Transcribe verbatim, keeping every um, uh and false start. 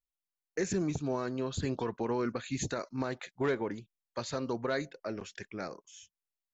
Ese mismo año se incorporó el bajista Mike Gregory, pasando Bright a los teclados.